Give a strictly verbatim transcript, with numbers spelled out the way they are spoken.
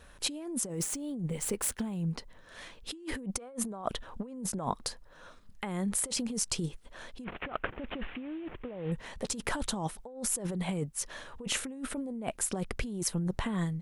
Chienzo, seeing this, exclaimed, "He who dares not, wins not," and, setting his teeth, he struck such a furious blow that he cut off all seven heads, which flew from the necks like peas from the pan.